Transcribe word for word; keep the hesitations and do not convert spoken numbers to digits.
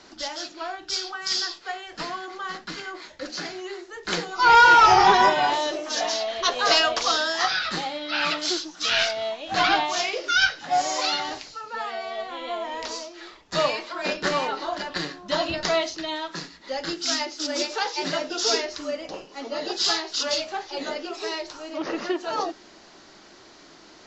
That is working when I stay on my field. It changes the tune. Oh, I feel fun. Dougie Fresh now. Dougie Fresh with it. And Dougie Fresh with it. And Dougie Fresh with it. And Dougie Fresh with it.